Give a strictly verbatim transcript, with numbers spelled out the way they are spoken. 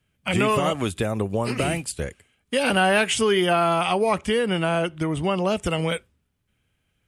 I G five know, was down to one bang stick. Yeah, and I actually uh, I walked in and I there was one left, and I went,